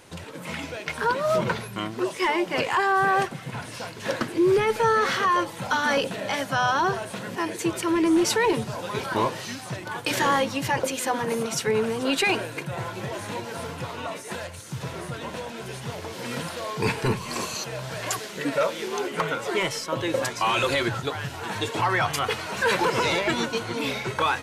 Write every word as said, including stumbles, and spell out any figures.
Oh, okay, okay. Uh, never have I ever fancied someone in this room. What? If uh, you fancy someone in this room, then you drink. Yes, I do fancy. Oh, look here, look. Just hurry up. Right.